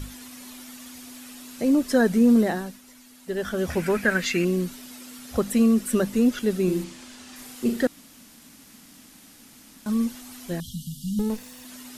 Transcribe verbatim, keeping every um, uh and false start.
היינו צועדים לאט דרך הרחובות הראשיים, חוצים צמתים שלווים, מתקרבים והחברים